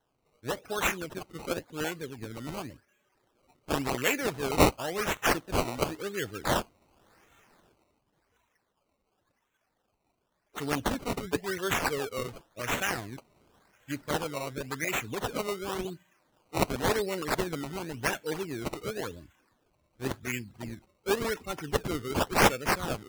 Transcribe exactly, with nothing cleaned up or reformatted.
what portion of his prophetic career that were given to Muhammad. And the later verse always supersedes the earlier verse. So when two contradictory verses are, are, are found, you apply the law of abrogation. Whichever one, if the later one is given to Muhammad, that overrules the earlier one. The, the, the earlier contradictory verse is set aside.